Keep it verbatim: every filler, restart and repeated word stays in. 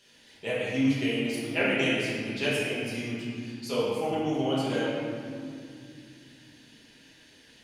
They have a huge game this week. Every game is huge. The Jets game is huge. So before we move on to that,